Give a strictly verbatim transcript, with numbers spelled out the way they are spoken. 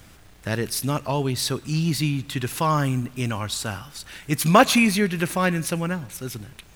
that it's not always so easy to define in ourselves. It's much easier to define in someone else, isn't it?